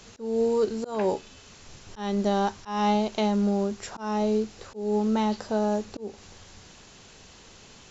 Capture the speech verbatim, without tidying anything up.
do though and I am try to make do